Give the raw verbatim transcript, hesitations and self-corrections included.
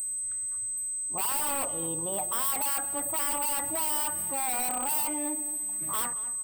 Wow, ini ada pesawatnya keren.